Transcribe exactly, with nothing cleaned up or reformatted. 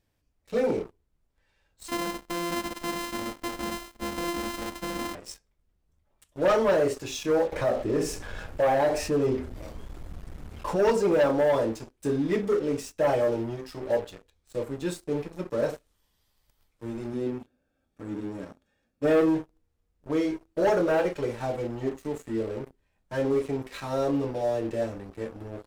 Clean. One way is to shortcut this by actually causing our mind to deliberately stay on a neutral object. So if we just think of the breath, breathing in, breathing out, then we automatically have a neutral feeling and we can calm the mind down and get more